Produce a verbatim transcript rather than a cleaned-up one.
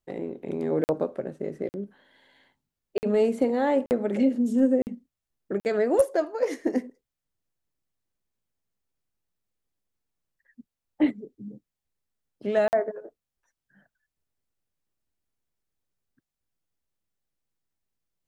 en, en Europa, por así decirlo. Y me dicen, ay, que porque, no sé, porque me gusta, pues. Claro,